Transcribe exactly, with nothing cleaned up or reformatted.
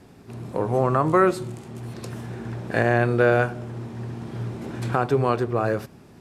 or whole numbers, and uh, how to multiply